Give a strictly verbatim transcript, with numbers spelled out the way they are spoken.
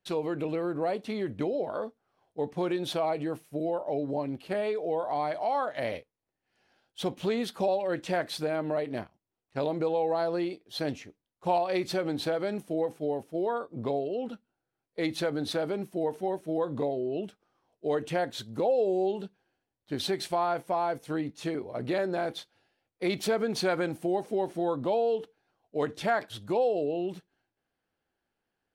silver delivered right to your door or put inside your four oh one k or I R A. So please call or text them right now. Tell them Bill O'Reilly sent you. Call eight seven seven, four four four, GOLD, eight seven seven, four four four, GOLD, or text GOLD to six five five three two. Again, that's eight seven seven, four four four, GOLD, or text GOLD